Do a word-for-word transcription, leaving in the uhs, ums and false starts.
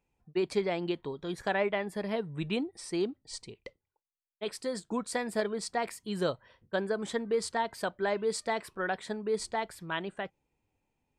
बेचे जाएंगे तो तो इसका राइट आंसर है with in same state. Next is goods and service tax is a consumption based tax, supply based tax, production based tax, manufacture